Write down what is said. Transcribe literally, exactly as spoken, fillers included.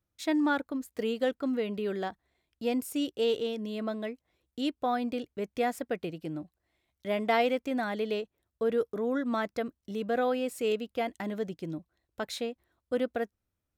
പുരുഷന്മാർക്കും സ്ത്രീകൾക്കും വേണ്ടിയുള്ള എൻ.സി.എ.എ നിയമങ്ങൾ ഈ പോയിന്റിൽ വ്യത്യാസപ്പെട്ടിരിക്കുന്നു; രണ്ടായിരത്തിനാലിലെ ഒരു റൂൾ മാറ്റം ലിബറോയെ സേവിക്കാൻ അനുവദിക്കുന്നു, പക്ഷേ ഒരു പ്ര